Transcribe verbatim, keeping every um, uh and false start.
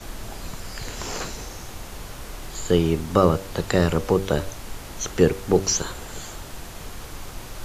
Заебала такая работа Сбербокса.